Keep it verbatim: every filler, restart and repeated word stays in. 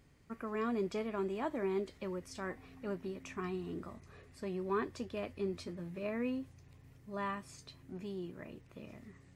work around and did it on the other end, it would start, it would be a triangle. So you want to get into the very last V right there.